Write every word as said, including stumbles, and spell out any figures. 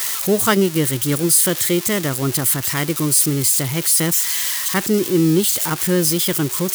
Hochrangige Regierungsvertreter, darunter Verteidigungsminister Hegseth, hatten im nicht abhörsicheren